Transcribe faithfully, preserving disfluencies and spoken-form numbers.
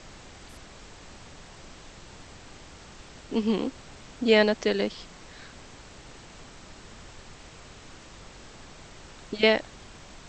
Mhm. Ja, natürlich. Ja.